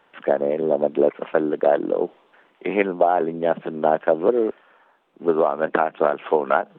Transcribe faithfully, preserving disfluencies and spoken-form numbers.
ምስጋናዬን ለመግለጽ እፈልጋለሁ። ይህን በዓል እኛ ስናከብር ብዙ ዓመታት አልፈውናል።